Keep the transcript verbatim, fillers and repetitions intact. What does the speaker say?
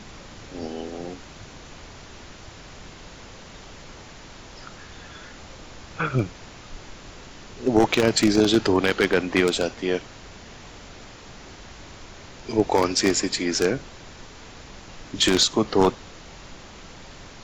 वो क्या चीज़ है जो धोने पे गंदी हो जाती है? वो कौन सी ऐसी चीज़ है जिसको धो